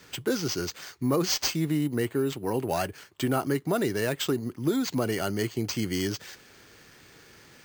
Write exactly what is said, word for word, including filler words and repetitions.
to businesses. Most T V makers worldwide do not make money. They actually lose money on making T Vs.